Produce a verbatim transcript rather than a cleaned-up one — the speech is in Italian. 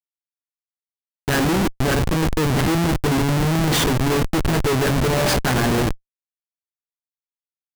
come pellegrini che l'Unione Sovietica dove andò a stare.